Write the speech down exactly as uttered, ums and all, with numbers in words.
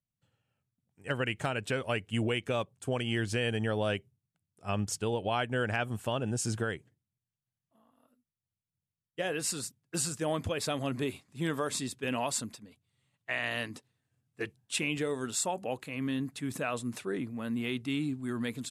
everybody kind of joke, like you wake up twenty years in and you're like, I'm still at Widener and having fun, and this is great. Uh, yeah, this is this is the only place I want to be. The university's been awesome to me. And the changeover to softball came in two thousand three when the A D, we were making